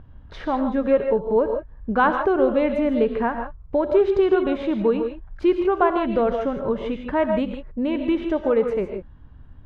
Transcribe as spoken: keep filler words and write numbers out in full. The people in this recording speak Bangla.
সংযোগের ওপর গাস্তো রোবের্জের লেখা পঁচিশটিরও বেশি বই চিত্রবাণীর দর্শন ও শিক্ষার দিক নির্দিষ্ট করেছে।